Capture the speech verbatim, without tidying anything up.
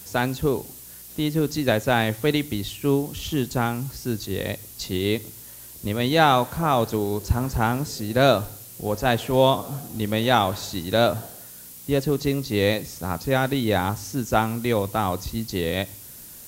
三处。第一处记载在腓立比书四章四节，请你们要靠主常常喜乐。我在说，你们要喜乐。第二处经节撒迦利亚四章六到七节。